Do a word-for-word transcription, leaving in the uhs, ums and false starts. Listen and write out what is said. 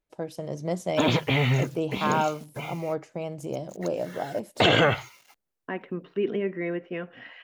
person is missing if they have a more transient way of life too. I completely agree with you.